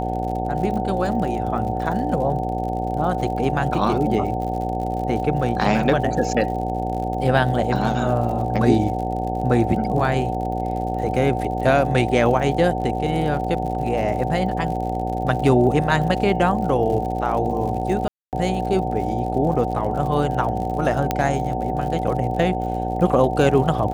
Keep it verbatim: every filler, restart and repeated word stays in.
Anh biết mấy cái quán mì Hoàng Khánh đúng không? Đó thì em ăn cái Có, kiểu gì? có. Thì cái mì em ăn Ăn nước bên đây sệt sệt. em ăn là em ăn À, ờ, ăn mì gì? mì vịt Ừ. quay. Thì cái vịt ờ, mì gà quay chứ thì cái ờ, cái gà em thấy nó ăn, mặc dù em ăn mấy cái đón đồ tàu rồi trước á, em thấy cái vị của đồ tàu nó hơi nồng với lại hơi cay, nhưng mà em ăn cái chỗ này em thấy rất là ok luôn, nó hợp